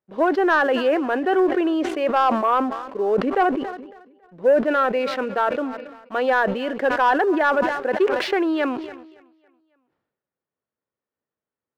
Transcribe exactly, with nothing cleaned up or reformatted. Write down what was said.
भोजनालये मन्दरूपिणी सेवा मां क्रोधितवती। भोजनादेशं दातुं मया दीर्घकालं यावत् प्रतीक्षणीयम्